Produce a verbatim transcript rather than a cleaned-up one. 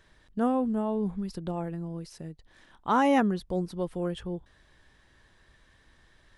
No, no, Mister Darling always said. I am responsible for it all.